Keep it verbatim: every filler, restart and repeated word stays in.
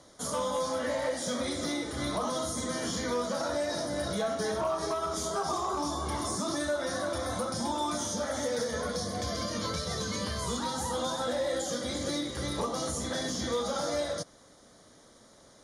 Slovo neću biti, odnosi me život dalje, ja te volim, ali što mogu, sudbina me da pušaje. Sudbina slovo neću biti, odnosi me život dalje.